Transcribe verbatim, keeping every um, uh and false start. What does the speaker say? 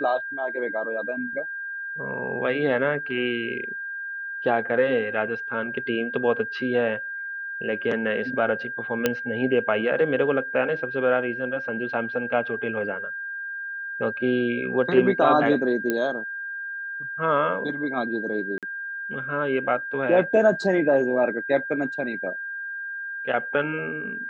Last में आके बेकार हो जाता है इनका। तो वही है ना कि क्या करें, राजस्थान की टीम तो बहुत अच्छी है लेकिन इस बार अच्छी परफॉर्मेंस नहीं दे पाई है। अरे मेरे को लगता है ना सबसे बड़ा रीजन है संजू सैमसन का चोटिल हो जाना, क्योंकि वो फिर टीम भी का कहाँ बैक। जीत रही थी यार, हाँ। फिर भी कहाँ जीत रही थी। हाँ ये बात तो है। कैप्टन अच्छा नहीं था इस बार का, कैप्टन अच्छा नहीं था। कैप्टन